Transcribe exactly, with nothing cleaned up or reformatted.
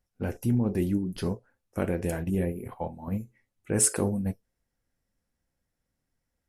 La timo de juĝo fare de aliaj homoj preskaŭ ne